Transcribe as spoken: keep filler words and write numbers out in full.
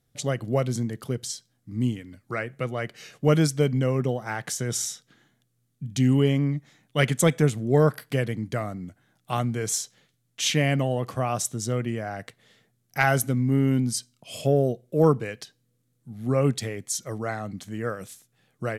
like, what does an eclipse mean, right? But like, what is the nodal axis doing? Like, it's like there's work getting done on this channel across the zodiac as the moon's whole orbit rotates around the Earth, right?